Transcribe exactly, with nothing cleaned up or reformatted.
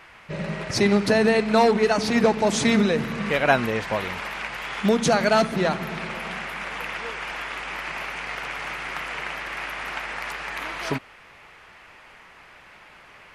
Sin ustedes no hubiera sido posible. Qué grande es Joaquín. Muchas gracias.